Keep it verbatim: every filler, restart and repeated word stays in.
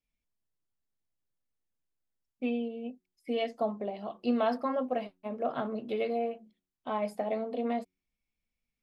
Sí, sí es complejo. Y más cuando, por ejemplo, a mí, yo llegué a estar en un trimestre